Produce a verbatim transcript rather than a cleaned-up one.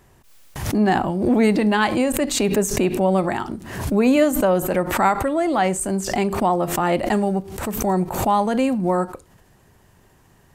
No, we do not use the cheapest people around. We use those that are properly licensed and qualified and will perform quality work.